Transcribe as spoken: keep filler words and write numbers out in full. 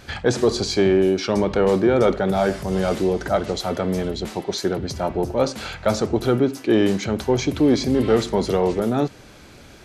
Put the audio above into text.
ეს პროცესი შრომატევადია, რადგან iPhone-ი ადვილად კარგავს ადამიანებზე ფოკუსირების დაბლოკვას, განსაკუთრებით კი იმ შემთხვევაში, თუ ისინი ბევრს მოძრაობენ.